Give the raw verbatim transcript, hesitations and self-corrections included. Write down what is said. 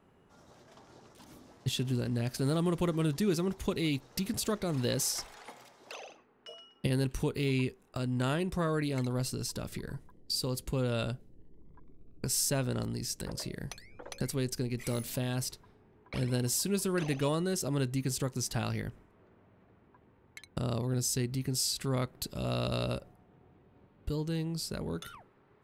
I should do that next. And then I'm gonna put, what I'm gonna do is I'm gonna put a deconstruct on this, and then put a a nine priority on the rest of this stuff here. So let's put a a seven on these things here. That's why it's gonna get done fast. And then as soon as they're ready to go on this, I'm gonna deconstruct this tile here. Uh, we're gonna say deconstruct uh, buildings. That work?